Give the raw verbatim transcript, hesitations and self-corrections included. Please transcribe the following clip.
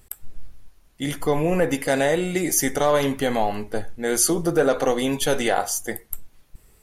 Il comune di Canelli si trova in Piemonte, nel sud della provincia di Asti.